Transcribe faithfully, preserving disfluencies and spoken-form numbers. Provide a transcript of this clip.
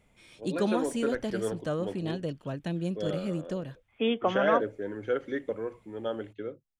¿Y والله زي cómo ha ما قُلت sido لك este كده أنا كنت resultado final مضغوط del cual también tú eres editora? فمش عارف، يعني مش عارف ليه قررت إن أنا أعمل كده.